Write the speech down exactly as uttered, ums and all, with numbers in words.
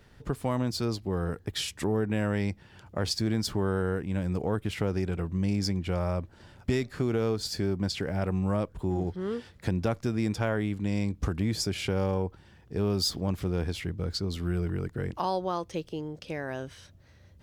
Performances were extraordinary. Our students were, you know, in the orchestra. They did an amazing job. Big kudos to Mister Adam Rupp, who mm-hmm. conducted the entire evening, produced the show. It was one for the history books. It was really, really great. All while taking care of